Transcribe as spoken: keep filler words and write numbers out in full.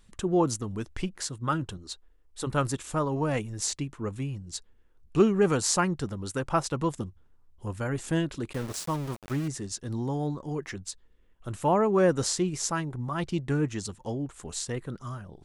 towards them with peaks of mountains. Sometimes it fell away in steep ravines. Blue rivers sang to them as they passed above them, or very faintly came the song of breezes in lone orchards, and far away the sea sang mighty dirges of old forsaken isles.